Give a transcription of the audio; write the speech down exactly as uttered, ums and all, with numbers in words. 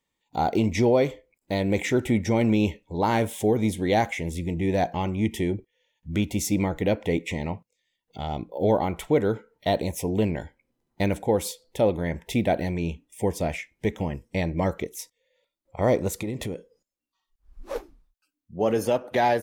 Uh, enjoy, and make sure to join me live for these reactions. You can do that on YouTube, B T C Market Update channel, um, or on Twitter at Ansel Lindner. And of course, Telegram, t.me forward slash Bitcoin and markets. All right, let's get into it. What is up, guys?